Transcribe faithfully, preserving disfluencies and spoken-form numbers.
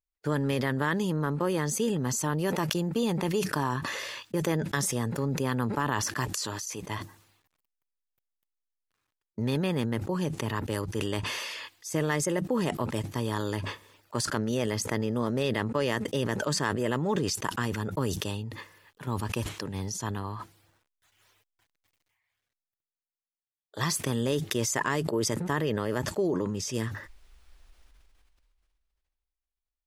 Tuon meidän vanhimman pojan silmässä on jotakin pientä vikaa, joten asiantuntijan on paras katsoa sitä. Me menemme puheterapeutille, sellaiselle puheopettajalle, koska mielestäni nuo meidän pojat eivät osaa vielä murista aivan oikein, rouva Kettunen sanoo. Lasten leikkiessä aikuiset tarinoivat kuulumisia.